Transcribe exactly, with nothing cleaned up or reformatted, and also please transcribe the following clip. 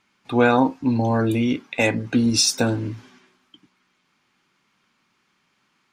Dwell, Morley et Beeston.